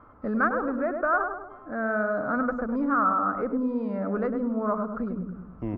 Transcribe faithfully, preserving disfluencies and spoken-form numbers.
المانجا بالذات بقى آه انا بسميها ابني ولادي المراهقين.